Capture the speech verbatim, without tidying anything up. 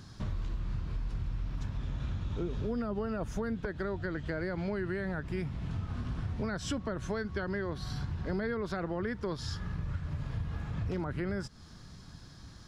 Una buena fuente creo que le quedaría muy bien aquí. Una super fuente, amigos, en medio de los arbolitos. Imagínense.